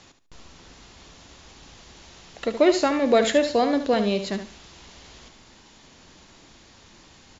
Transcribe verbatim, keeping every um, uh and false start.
какой самый большой слон на планете